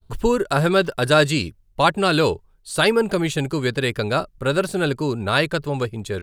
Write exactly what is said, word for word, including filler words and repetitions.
Nagpur Ahmed Ajazi పాట్నాలో Simon కమిషన్కు వ్యతిరేకంగా ప్రదర్శనలకు నాయకత్వం వహించారు.